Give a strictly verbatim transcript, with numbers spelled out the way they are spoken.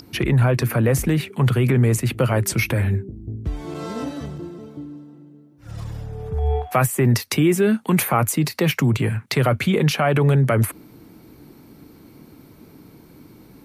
Inhalte verlässlich und regelmäßig bereitzustellen. Was sind These und Fazit der Studie? Therapieentscheidungen beim